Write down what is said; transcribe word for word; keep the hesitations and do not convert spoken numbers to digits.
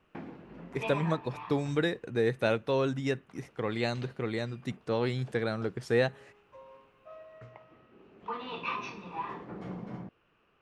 esta misma costumbre de estar todo el día scrolleando, scrolleando TikTok, Instagram, lo que sea.